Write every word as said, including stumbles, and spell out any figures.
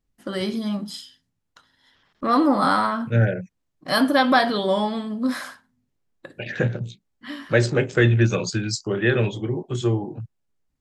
Falei, gente, vamos lá. É. É um trabalho longo. Mas como é que foi a divisão? Vocês escolheram os grupos ou...